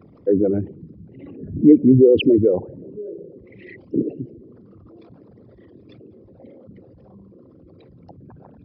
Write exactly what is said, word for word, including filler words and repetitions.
are gonna. You, you girls may go.